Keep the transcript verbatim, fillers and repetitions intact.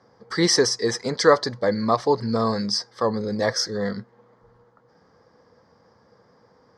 The priestess is interrupted by muffled moans from the next room.